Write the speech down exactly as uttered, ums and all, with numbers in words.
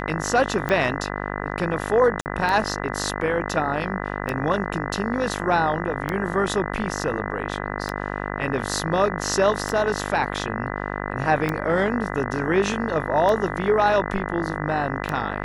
In such event, it can afford to pass its spare time in one continuous round of universal peace celebrations, and of smug self-satisfaction in having earned the derision of all the virile peoples of mankind.